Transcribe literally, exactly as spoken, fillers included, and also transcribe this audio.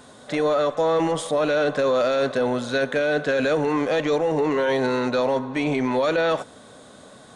وأقاموا الصلاة وآتوا الزكاة لهم أجرهم عند ربهم ولا